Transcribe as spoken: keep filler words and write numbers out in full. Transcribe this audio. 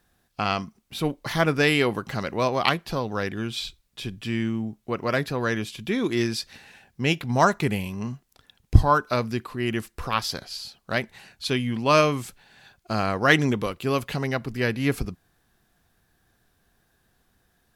Um, so how do they overcome it? Well, what I tell writers to do, what, what I tell writers to do is make marketing part of the creative process, right? So you love uh, writing the book. You love coming up with the idea for the